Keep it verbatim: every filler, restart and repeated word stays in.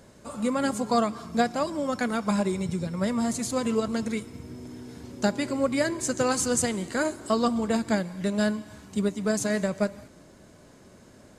Gimana fuqara? Gak tahu mau makan apa hari ini juga. Namanya mahasiswa di luar negeri. Tapi kemudian setelah selesai nikah, Allah mudahkan dengan tiba-tiba saya dapat